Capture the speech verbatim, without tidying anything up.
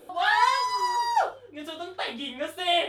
ว้าวงั้นฉันต้องแต่งหญิงนะสิ